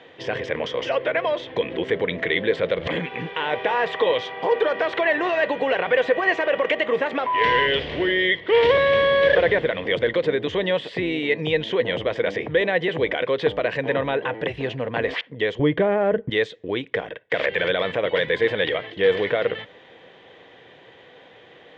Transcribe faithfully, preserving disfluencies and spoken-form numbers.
Paisajes hermosos. ¡Lo tenemos! Conduce por increíbles atascos. ¡Atascos! ¡Otro atasco en el nudo de Cucularra! ¿Pero se puede saber por qué te cruzas, mam? Yes, we can. ¿Para qué hacer anuncios del coche de tus sueños si ni en sueños va a ser así? Ven a Yes We Car. Coches para gente normal a precios normales. Yes We Car. Yes We Car. Carretera de la Avanzada cuarenta y seis en La Lleva. Yes We Car.